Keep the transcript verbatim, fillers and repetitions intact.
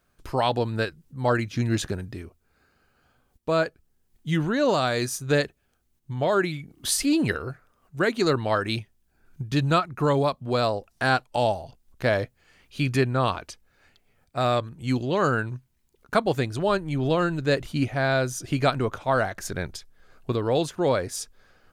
problem that Marty Junior is going to do. But you realize that Marty Senior, regular Marty, did not grow up well at all. Okay. He did not. Um, you learn a couple things. One, you learned that he has, he got into a car accident with a Rolls Royce